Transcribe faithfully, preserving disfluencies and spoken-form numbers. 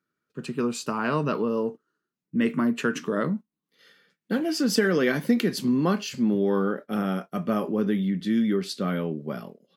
particular style that will make my church grow? Not necessarily. I think it's much more uh, about whether you do your style well.